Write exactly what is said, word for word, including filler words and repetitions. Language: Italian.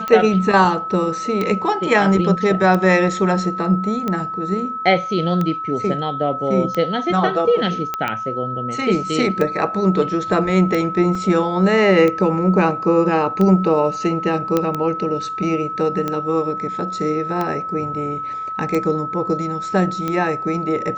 caratterizzato, sì. E sì, quanti la anni potrebbe princessa. avere? Sulla settantina, così? Eh sì, non di più, se Sì, no dopo sì. se- una No, dopo settantina ci sì. sta, secondo me. Sì, Sì, sì, sì. perché appunto Sì. giustamente in pensione e comunque ancora appunto sente ancora molto lo spirito del lavoro che faceva e quindi anche con un poco di nostalgia e quindi è